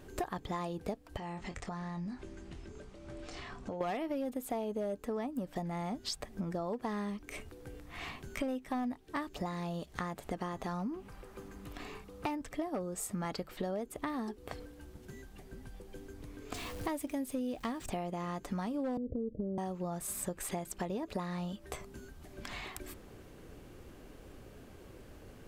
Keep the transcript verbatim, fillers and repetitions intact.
to apply the perfect one. Wherever you decided when you finished, go back, click on Apply at the bottom, and close Magic Fluids app. As you can see, after that, my wallpaper was successfully applied.